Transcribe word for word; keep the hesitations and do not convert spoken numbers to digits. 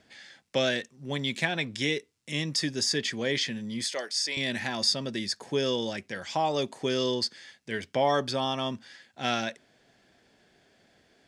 But when you kind of get into the situation and you start seeing how some of these quill, like they're hollow quills, there's barbs on them, uh,